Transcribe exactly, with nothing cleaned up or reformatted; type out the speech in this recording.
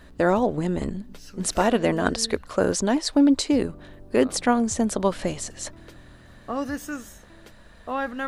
They're all women. In spite of their nondescript clothes, nice women too. Good, strong, sensible faces. Oh, this is... Oh, I've never...